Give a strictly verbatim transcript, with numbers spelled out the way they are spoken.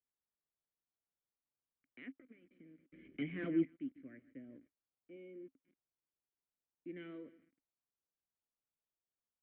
affirmations and how we speak to ourselves. And, you know,